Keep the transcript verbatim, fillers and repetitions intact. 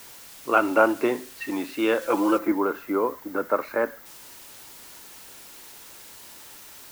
L'andante s'inicia amb una figuració de tercet.